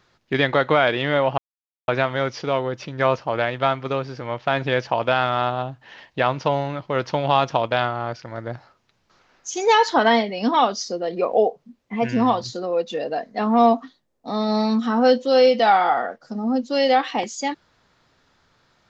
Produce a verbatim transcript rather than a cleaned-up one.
有点怪怪的，因为我好好像没有吃到过青椒炒蛋，一般不都是什么番茄炒蛋啊、洋葱或者葱花炒蛋啊什么的。新家炒蛋也挺好吃的，有还挺好嗯，吃的，我觉得。然后，嗯，还会做一点儿，可能会做一点儿海鲜。